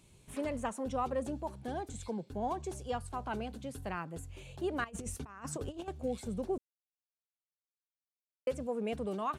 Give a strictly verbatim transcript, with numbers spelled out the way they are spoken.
finalização de obras importantes como pontes e asfaltamento de estradas e mais espaço e recursos do governo. Desenvolvimento do Norte